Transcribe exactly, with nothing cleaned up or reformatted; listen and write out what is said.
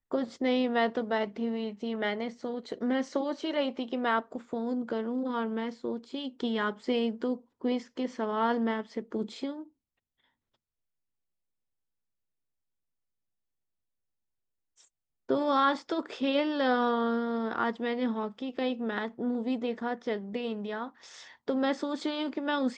कुछ नहीं, मैं तो बैठी हुई थी। मैंने सोच मैं सोच ही रही थी कि मैं आपको फोन करूं, और मैं सोची कि आपसे एक दो क्विज के सवाल मैं आपसे पूछूं। तो आज तो खेल अ, आज मैंने हॉकी का एक मैच मूवी देखा, चक दे इंडिया। तो मैं सोच रही हूँ कि मैं